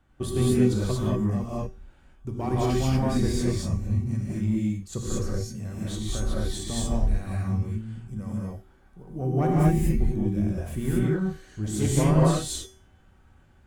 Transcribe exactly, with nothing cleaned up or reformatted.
Those things that cover up. The body's trying to say something, and we suppress it. Yeah, we suppress it, stomp down. We, you know, well, why do you think people do that? Fear, response.